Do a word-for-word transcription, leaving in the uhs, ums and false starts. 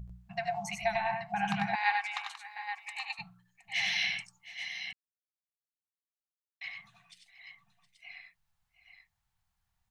de música para relajarme.